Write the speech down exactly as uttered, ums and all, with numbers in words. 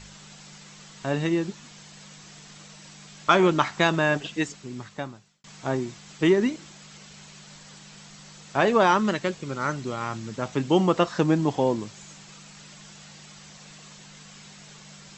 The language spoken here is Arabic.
هل هي دي؟ ايوه المحكمة، مش اسم المحكمة. ايوه هي دي. ايوه يا عم انا اكلت من عنده يا عم، ده في البوم طخ منه خالص.